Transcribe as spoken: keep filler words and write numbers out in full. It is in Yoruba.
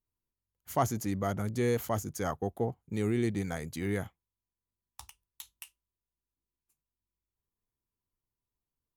Fásitì Ìbàdàn jẹ́ fásitì àkọ́kọ́ ní orílẹ̀-èdè Nàìjíríà.